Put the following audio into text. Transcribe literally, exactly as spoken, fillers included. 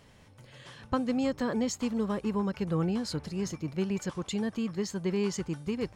Пандемијата не стивнува и во Македонија, со триесет и две лица починати и двесте деведесет и девет